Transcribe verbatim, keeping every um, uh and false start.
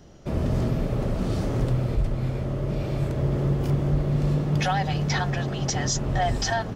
Drive eight hundred meters, then turn